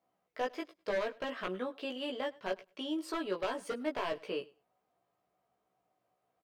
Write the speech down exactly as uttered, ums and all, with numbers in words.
कथित तौर पर हमलों के लिए लगभग तीन सौ युवा जिम्मेदार थे।